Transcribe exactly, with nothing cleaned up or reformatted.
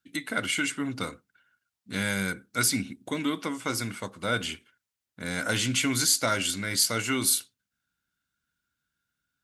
E, cara, deixa eu te perguntar. É, assim, quando eu estava fazendo faculdade, é, a gente tinha uns estágios, né? Estágios